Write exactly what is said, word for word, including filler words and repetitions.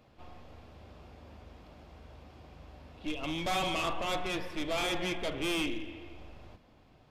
कि अंबा माता के सिवाय भी कभी